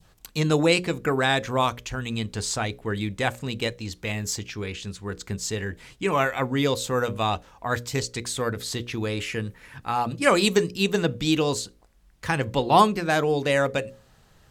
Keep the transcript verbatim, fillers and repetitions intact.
in the wake of garage rock turning into psych, where you definitely get these band situations where it's considered, you know, a, a real sort of uh, artistic sort of situation. Um, you know, even even the Beatles kind of belong to that old era, but